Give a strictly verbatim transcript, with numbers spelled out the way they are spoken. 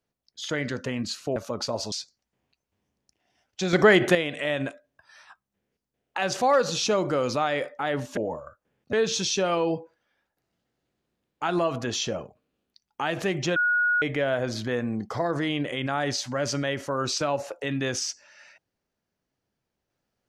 Stranger Things four Netflix also, which is a great thing. And as far as the show goes, I I for finished the show. I love this show. I think Jenna Ortega has been carving a nice resume for herself in this